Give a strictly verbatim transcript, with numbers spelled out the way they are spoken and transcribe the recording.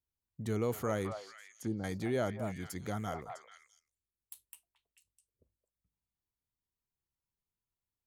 Jollof rice ti Nàìjíríà dùn ju ti Ghana lọ.